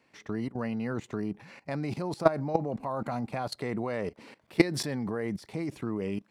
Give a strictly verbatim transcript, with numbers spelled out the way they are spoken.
Street, Rainier Street, and the Hillside Mobile Park on Cascade Way. Kids in grades K through eight